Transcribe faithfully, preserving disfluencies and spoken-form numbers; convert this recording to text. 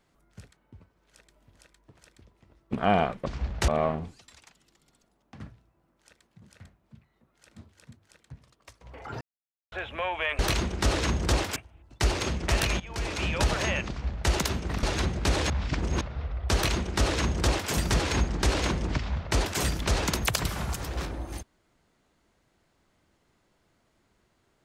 Ah, uh, this is moving. Enemy U A V overhead.